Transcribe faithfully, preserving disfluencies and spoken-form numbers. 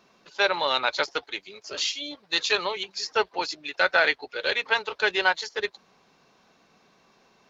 fermă în această privință și, de ce nu, există posibilitatea recuperării, pentru că din aceste